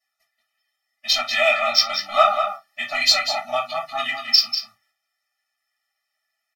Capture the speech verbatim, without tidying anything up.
Esatea errantzu ez dela, eta izatzak marka proiektu zuzun.